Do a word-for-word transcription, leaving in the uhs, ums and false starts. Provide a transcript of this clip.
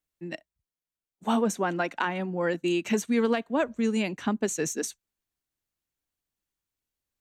N what was one? Like, I am worthy 'cause we were like, "What really encompasses this?"